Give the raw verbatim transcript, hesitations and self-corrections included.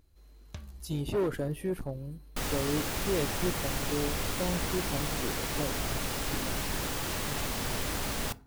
锦绣神须虫为叶须虫科双须虫属的动物。